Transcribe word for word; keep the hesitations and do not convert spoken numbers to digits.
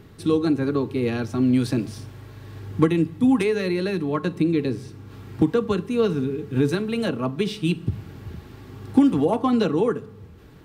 slogans. I thought, okay, yaar, some nuisance. But in two days, I realized what a thing it is. Puttaparthi was resembling a rubbish heap. Couldn't walk on the road.